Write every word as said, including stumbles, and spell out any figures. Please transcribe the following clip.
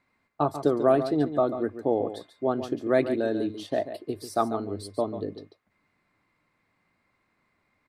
After writing a bug report, one should regularly check if someone responded.